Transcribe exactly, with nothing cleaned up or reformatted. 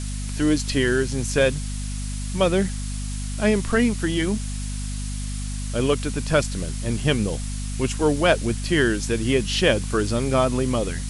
through his tears and said, "Mother, I am praying for you." I looked at the testament and hymnal, which were wet with tears that he had shed for his ungodly mother.